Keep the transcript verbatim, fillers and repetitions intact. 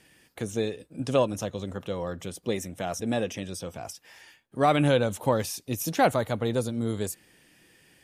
because the development cycles in crypto are just blazing fast. The meta changes so fast. Robinhood, of course, it's a TradFi company. It doesn't move as